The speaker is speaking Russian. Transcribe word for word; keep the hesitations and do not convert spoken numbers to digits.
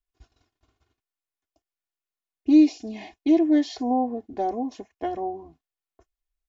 Песня, первое слово дороже второго.